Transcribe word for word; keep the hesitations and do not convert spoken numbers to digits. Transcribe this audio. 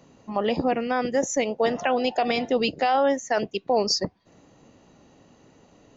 Marmolejo Hernández se encuentra únicamente ubicado en Santiponce.